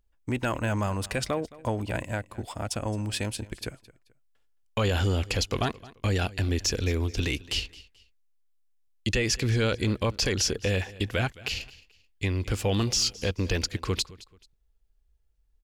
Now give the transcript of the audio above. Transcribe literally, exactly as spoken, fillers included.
Mit navn er Magnus Kaslov, og jeg er kurator og museumsinspektør. Og jeg hedder Kasper Wang, og jeg er med til at lave The Lake. I dag skal vi høre en optagelse af et værk, en performance af den danske kunst.